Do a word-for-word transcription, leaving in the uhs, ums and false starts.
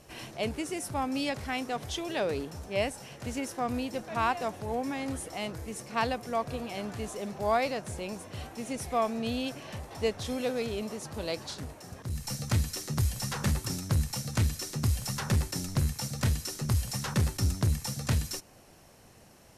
And this is for me a kind of jewelry, yes? This is for me the part of romance and this color blocking and these embroidered things. This is for me the jewelry in this collection.